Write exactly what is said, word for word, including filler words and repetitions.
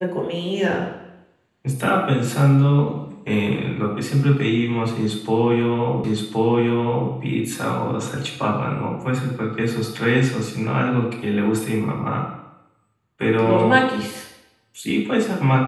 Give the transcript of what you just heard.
de comida. Estaba pensando en lo que siempre pedimos, si es pollo, si es pollo, pizza o salchipapa, ¿no? Puede ser cualquiera de esos tres, o si no, algo que le guste a mi mamá. Los Pero maquis. sí, puede ser más.